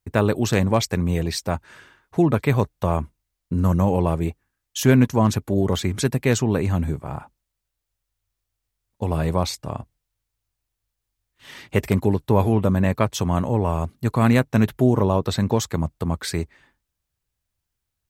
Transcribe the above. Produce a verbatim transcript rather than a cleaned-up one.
tälle usein vastenmielistä, Hulda kehottaa, no no Olavi, syö nyt vaan se puurosi, se tekee sulle ihan hyvää. Ola ei vastaa. Hetken kuluttua Hulda menee katsomaan Olaa, joka on jättänyt puurolautasen koskemattomaksi,